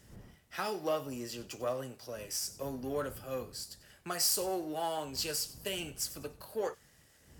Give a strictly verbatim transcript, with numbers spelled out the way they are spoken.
How lovely is your dwelling place, O Lord of hosts! My soul longs, yes faints, for the court